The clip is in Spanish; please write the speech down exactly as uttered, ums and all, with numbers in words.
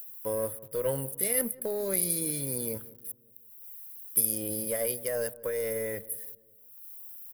duró un tiempo y, y ahí ya después